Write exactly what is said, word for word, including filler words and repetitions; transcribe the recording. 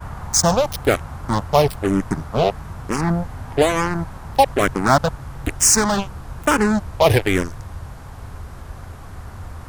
So let's get to a place where you can walk, run, climb, hop like a rabbit, get silly, funny, what have you.